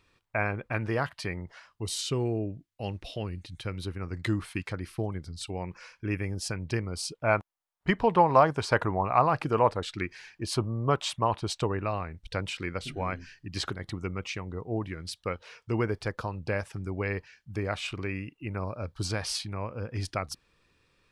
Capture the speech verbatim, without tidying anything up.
And and the acting was so on point in terms of, you know, the goofy Californians and so on living in Saint Dimas. Um, people don't like the second one. I like it a lot, actually. It's a much smarter storyline, potentially. That's mm-hmm. why it disconnected with a much younger audience. But the way they take on death and the way they actually, you know, uh, possess, you know, uh, his dad's